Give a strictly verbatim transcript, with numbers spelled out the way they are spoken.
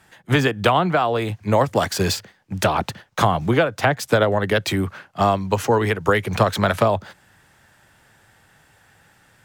Visit Don Valley North Lexus dot com. We got a text that I want to get to um, before we hit a break and talk some N F L.